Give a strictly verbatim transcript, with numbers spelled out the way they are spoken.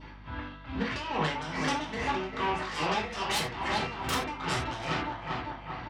The following song is called